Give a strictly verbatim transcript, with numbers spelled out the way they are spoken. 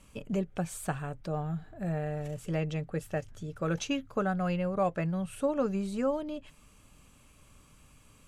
del passato, eh, si legge in questo articolo. Circolano in Europa e non solo visioni